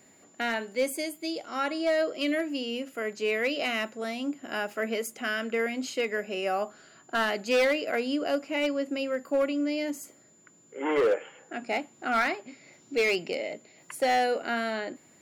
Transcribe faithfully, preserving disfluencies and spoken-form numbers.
Um, this is the audio interview for Jerry Appling uh, for his time during Sugar Hill. Uh, Jerry, are you okay with me recording this? Yes. Okay, all right. Very good. So, uh,